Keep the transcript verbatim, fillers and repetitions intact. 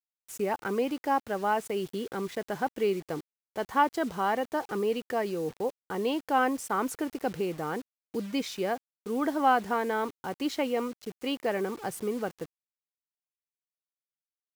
स्य अमेरिका प्रवासैः अंशतः प्रेरितम्, तथा च भारत अमेरिकयोः अनेकान् सांस्कृतिकभेदान् उद्दिश्य रूढवादानाम् अतिशयं चित्रीकरणम् अस्मिन् वर्तते।